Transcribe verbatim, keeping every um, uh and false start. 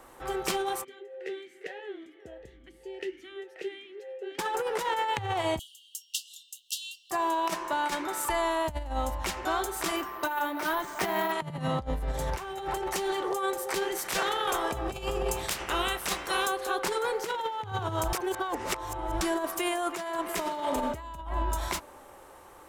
until I stop myself. But I see the times change, but I remain. Up by myself, fall asleep by myself. I walk until it wants to destroy me. I forgot how to enjoy. Till I feel that I'm falling down.